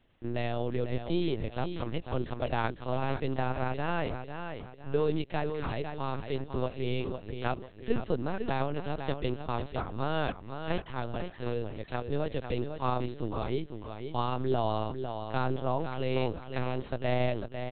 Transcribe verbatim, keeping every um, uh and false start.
แล้วเรียลลิตี้นะครับทำให้คนธรรมดากลายเป็นดาราได้โดยมีการขายความเป็นตัวเองนะครับซึ่งส่วนมากแล้วนะครับจะเป็นความสามารถให้ทางบันเทิงนะครับไม่ว่าจะเป็นความสวยความหล่อการร้องเพลงการแสดง